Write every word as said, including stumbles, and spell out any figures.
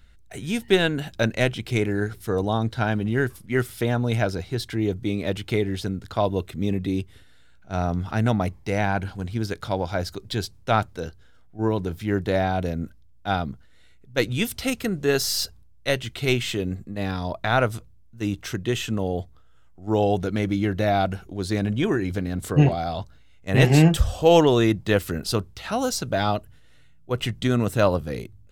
You've been an educator for a long time, and your your family has a history of being educators in the Caldwell community. Um, I know my dad, when he was at Caldwell High School, just thought the world of your dad. And um, but you've taken this education now out of the traditional role that maybe your dad was in, and you were even in for a mm-hmm. while, and mm-hmm. it's totally different. So tell us about what you're doing with Elevate.